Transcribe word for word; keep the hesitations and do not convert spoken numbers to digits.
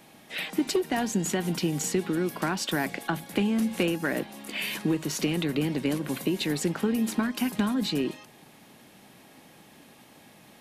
The two thousand seventeen Subaru Crosstrek, a fan favorite, with the standard and available features including smart technology,